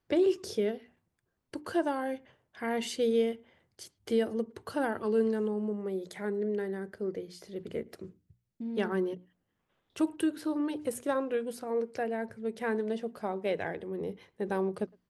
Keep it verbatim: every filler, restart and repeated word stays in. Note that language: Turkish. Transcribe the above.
Belki bu kadar her şeyi ciddiye alıp bu kadar alıngan olmamayı kendimle alakalı değiştirebilirdim. Yani Hmm. çok duygusal olmayı eskiden duygusallıkla alakalı böyle kendimle çok kavga ederdim hani neden bu kadar